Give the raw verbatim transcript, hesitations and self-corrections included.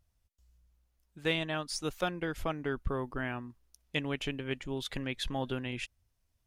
They announced the Thunder Funder program, in which individuals can make small donations.